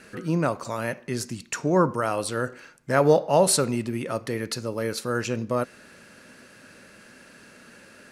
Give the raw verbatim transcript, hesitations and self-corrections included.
email client is the Tor browser. That will also need to be updated to the latest version, but